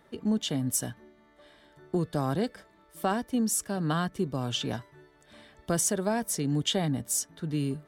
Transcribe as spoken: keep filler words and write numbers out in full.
mučence. V torek Fatimska mati Božja. Pa Servacij mučenec, tudi